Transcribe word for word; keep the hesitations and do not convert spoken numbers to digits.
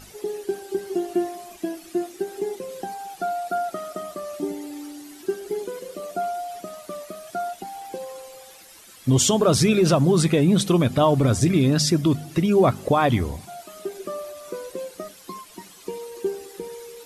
No Som Brasilis, a música é instrumental brasiliense do Trio Aquário.